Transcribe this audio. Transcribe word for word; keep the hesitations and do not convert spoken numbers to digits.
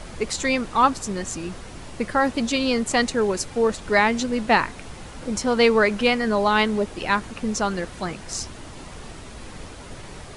extreme obstinacy, the Carthaginian center was forced gradually back, until they were again in a line with the Africans on their flanks.